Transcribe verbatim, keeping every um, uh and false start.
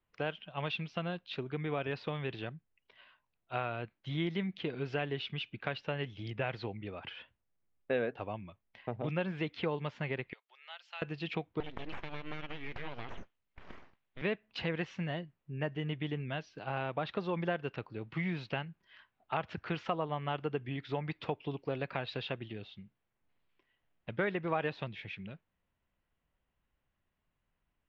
Der. Ama şimdi sana çılgın bir varyasyon vereceğim. Ee, diyelim ki özelleşmiş birkaç tane lider zombi var. Evet. Tamam mı? Aha. Bunların zeki olmasına gerek yok. Bunlar sadece çok böyle geniş alanlarda yürüyorlar. Ve çevresine nedeni bilinmez ee, başka zombiler de takılıyor. Bu yüzden artık kırsal alanlarda da büyük zombi topluluklarıyla karşılaşabiliyorsun. E, Böyle bir varyasyon düşün şimdi.